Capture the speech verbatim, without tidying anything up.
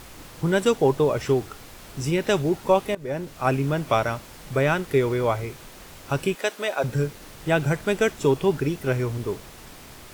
हुन जो पोटो अशोक, जीअं त वुडकॉक ऐं ॿियनि आलिमनि पारां बयानु कयो वियो आहे, हक़ीक़त में अधु या घटि में घटि चोथों ग्रीक रहियो हूंदो।